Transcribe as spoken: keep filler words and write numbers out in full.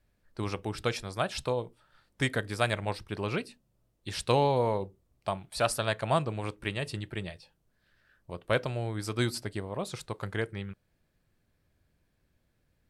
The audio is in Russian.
Ты уже будешь точно знать, что ты как дизайнер можешь предложить, и что там вся остальная команда может принять и не принять. Вот поэтому и задаются такие вопросы, что конкретно именно